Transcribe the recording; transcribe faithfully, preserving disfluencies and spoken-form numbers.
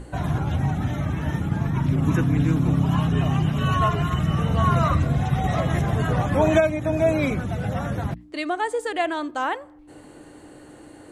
Pusat milieu po. Tunggangi, tunggangi. Terima kasih sudah nonton.